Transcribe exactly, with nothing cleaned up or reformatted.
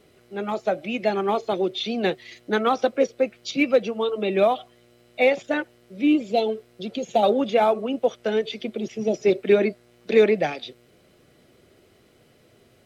na nossa vida, na nossa rotina, na nossa perspectiva de um ano melhor, essa visão de que saúde é algo importante que precisa ser priori- prioridade.